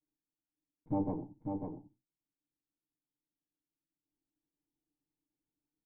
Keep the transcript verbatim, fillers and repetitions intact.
اه طبعا اه طبعا.